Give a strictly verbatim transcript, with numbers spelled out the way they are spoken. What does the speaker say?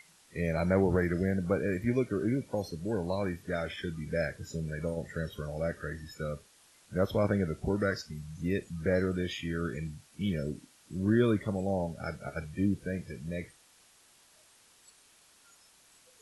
And I know we're ready to win. But if you look across the board, a lot of these guys should be back, assuming they don't transfer and all that crazy stuff. And that's why I think if the quarterbacks can get better this year and, you know, really come along, I, I do think that next